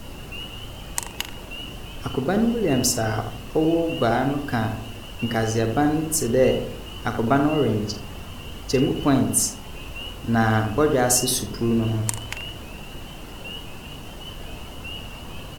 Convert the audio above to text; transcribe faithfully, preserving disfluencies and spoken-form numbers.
Akwaban Williams a owo gba no ka nkaziaban tede akwaban orange Jemu Point na Bodwa ase supuru no.